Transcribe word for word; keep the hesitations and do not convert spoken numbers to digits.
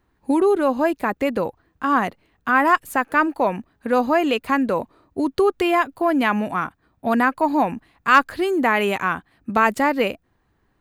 ᱦᱩᱲᱩ ᱨᱚᱦᱚᱭ ᱠᱟᱛᱮ ᱫᱚ ᱟᱨ ᱟᱲᱟᱜ ᱥᱟᱠᱟᱢ ᱠᱚᱢ ᱨᱚᱦᱚᱭ ᱞᱮᱠᱷᱟᱱ ᱫᱚ ᱩᱛᱩ ᱛᱮᱭᱟᱜ ᱠᱚ ᱧᱟᱢᱚᱜᱼᱟ, ᱚᱱᱟ ᱠᱚᱦᱚᱸᱢ ᱟᱹᱠᱷᱨᱤᱧ ᱫᱟᱲᱮᱭᱟᱜᱼᱟ ᱵᱟᱡᱟᱨ ᱨᱮ᱾